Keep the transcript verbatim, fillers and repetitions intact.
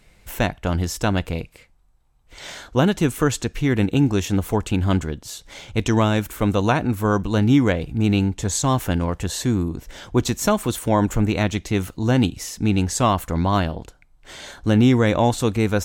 effect on his stomachache. Lenitive first appeared in English in the fourteen hundreds. It derived from the Latin verb lenire, meaning to soften or to soothe, which itself was formed from the adjective lenis, meaning soft or mild. Lenire also gave us